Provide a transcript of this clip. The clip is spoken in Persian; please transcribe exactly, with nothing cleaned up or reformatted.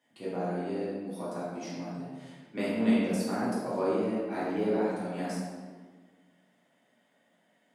که برای مخاطب پیش اومده. مهمون این قسمت آقای علی وحدانی است.